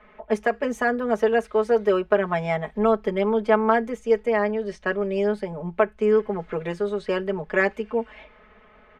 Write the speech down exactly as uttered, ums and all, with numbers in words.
está pensando en hacer las cosas de hoy para mañana. No, tenemos ya más de siete años de estar unidos en un partido como Progreso Social Democrático